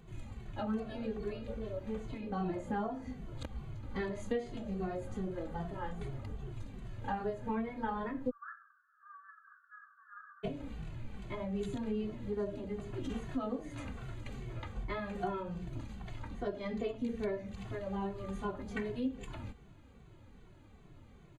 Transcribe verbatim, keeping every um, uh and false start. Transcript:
I want to give you a brief little history about myself, and especially in regards to the Batas. I was born in La Habana, and I recently relocated to the East Coast. And um, so again, thank you for, for allowing me this opportunity.